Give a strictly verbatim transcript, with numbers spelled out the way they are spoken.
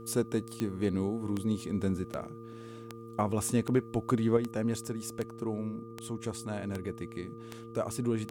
se teď věnují v různých intenzitách a vlastně jakoby pokrývají téměř celý spektrum současné energetiky. To je asi důležité